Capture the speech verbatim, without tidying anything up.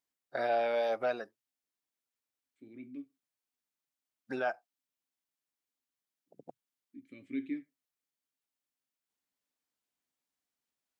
آه بلد. في أوروبا؟ لا. في أفريقيا؟